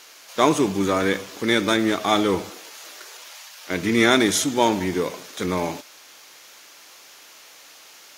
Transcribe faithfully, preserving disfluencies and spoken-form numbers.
တောင်းဆိုပူဇော်တဲ့ခုနှစ်တိုင်းများအားလုံးအဲဒီနေရာနေစုပေါင်းပြီးတော့ကျွန်တော်